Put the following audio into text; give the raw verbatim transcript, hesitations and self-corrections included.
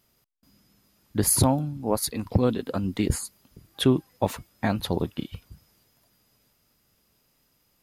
The song was included on disc two of "Anthology".